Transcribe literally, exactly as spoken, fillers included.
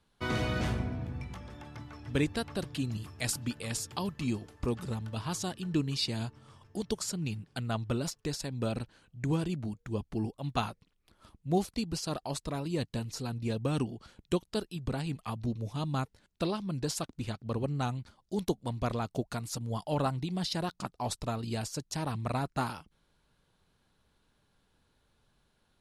Berita terkini S B S Audio Program Bahasa Indonesia untuk Senin enam belas Desember dua ribu dua puluh empat. Mufti Besar Australia dan Selandia Baru, Doktor Ibrahim Abu Muhammad, telah mendesak pihak berwenang untuk memperlakukan semua orang di masyarakat Australia secara merata.